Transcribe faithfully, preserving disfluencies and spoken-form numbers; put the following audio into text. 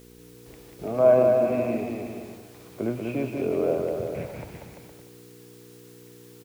Найди, включи ТВ.